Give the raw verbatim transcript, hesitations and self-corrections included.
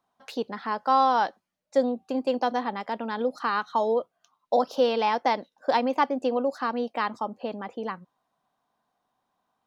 ผิดนะคะ ก็ จึง จริง ๆ ตอนสถานการณ์ตรงนั้นลูกค้าเขาโอเคแล้ว แต่คือไอ้ไม่ทราบจริง ๆ ว่าลูกค้ามีการคอมเพลนมาทีหลัง